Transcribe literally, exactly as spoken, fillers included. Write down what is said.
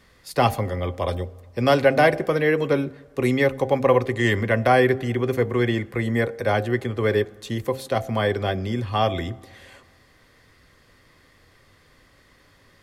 Staff അംഗങ്ങൾ പറഞ്ഞു. എന്നാൽ രണ്ടായിരത്തി പതിനേഴ് മുതൽ പ്രീമിയർക്കൊപ്പം പ്രവർത്തിക്കുകയും രണ്ടായിരത്തി ഇരുപത് ഫെബ്രുവരിയിൽ premier രാജിവെക്കുന്നതുവരെ chief of സ്റ്റാഫുമായിരുന്ന Neil Harley